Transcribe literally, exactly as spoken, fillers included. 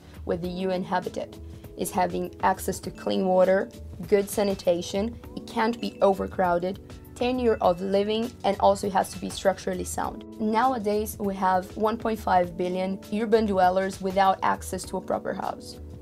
whether you inhabit it, is having access to clean water, good sanitation, it can't be overcrowded, tenure of living, and also has to be structurally sound. Nowadays, we have one point five billion urban dwellers without access to a proper house.